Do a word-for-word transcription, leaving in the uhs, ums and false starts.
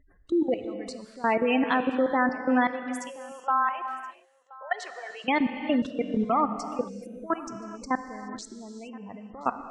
Do wait over till Friday, and I will go down to the landing to see them fly. Winterbury again thinking it had been wrong to feel disappointed when we tapped there in which the young lady had embarked.